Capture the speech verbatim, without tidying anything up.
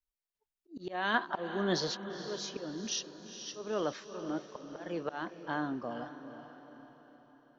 Hi ha algunes especulacions sobre la forma com va arribar a Angola.